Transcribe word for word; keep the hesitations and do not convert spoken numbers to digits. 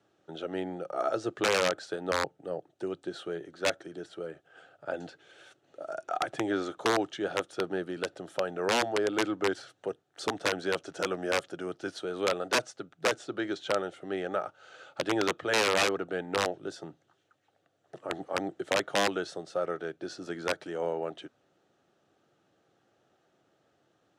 I mean, as a player, I can say, no, no, do it this way, exactly this way. And uh, I think as a coach, you have to maybe let them find their own way a little bit, but sometimes you have to tell them you have to do it this way as well. And that's the that's the biggest challenge for me. And I, I think as a player, I would have been, no, listen, I'm, I'm, if I call this on Saturday, this is exactly how I want you.